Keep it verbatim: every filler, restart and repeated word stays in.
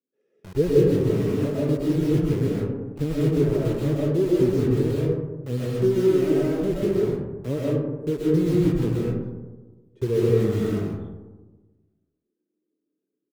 Today